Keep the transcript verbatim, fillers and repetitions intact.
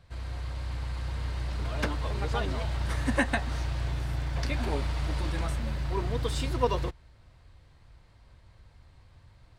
あれなんかうるさいな結構音出ますね。俺もっと静かだと